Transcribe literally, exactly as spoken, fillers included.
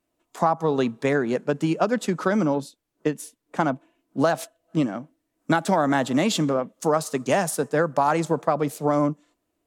properly bury it. But the other two criminals, it's kind of left, you know, not to our imagination, but for us to guess that their bodies were probably thrown